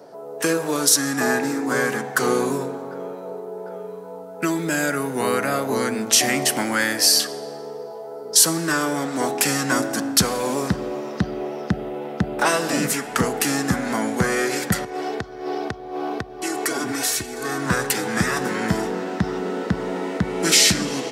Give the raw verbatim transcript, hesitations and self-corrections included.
There wasn't anywhere to go. No matter what, I wouldn't change my ways. So now I'm walking out the door. I leave you broken in my wake. You got me feeling like an animal. Wish you